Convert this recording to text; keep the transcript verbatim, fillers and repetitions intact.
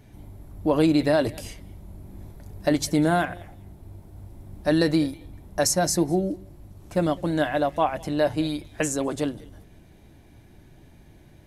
وغير ذلك. الاجتماع الذي أساسه كما قلنا على طاعة الله عز وجل،